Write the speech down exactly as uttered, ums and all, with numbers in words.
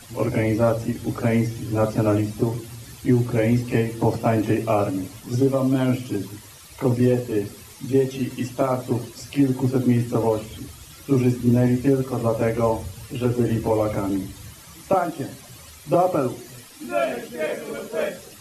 organizacji ukraińskich nacjonalistów i ukraińskiej powstańczej armii. Wzywam mężczyzn, kobiety, dzieci i starców z kilkuset miejscowości, którzy zginęli tylko dlatego, że byli Polakami. Wstańcie! Do apelu!